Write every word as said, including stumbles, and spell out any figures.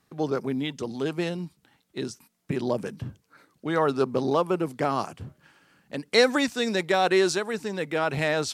that we need to live in is beloved. We are the beloved of God. And everything that God is, everything that God has,